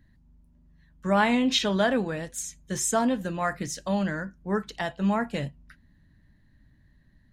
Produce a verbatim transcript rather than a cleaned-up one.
Brian Chaletowicz, the son of the market's owner, worked at the market.